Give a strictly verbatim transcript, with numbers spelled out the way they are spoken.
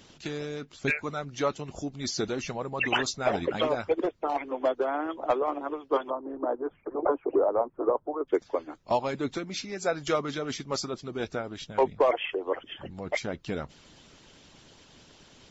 که فکر کنم جاتون خوب نیست، صدای شما رو ما درست نداریم. اگه داخل صحن اومدم الان هنوز داینامی مجلس شروع نشده، الان صدا خوبه فکر کنم. آقای دکتر میشه یه ذره جابجا بشید ما صداتون رو بهتر بشنویم؟ خب باشه باشه. متشکرم.